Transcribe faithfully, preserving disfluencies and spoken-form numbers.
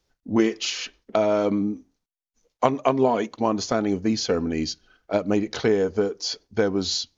which, um, un unlike my understanding of these ceremonies, uh, made it clear that there was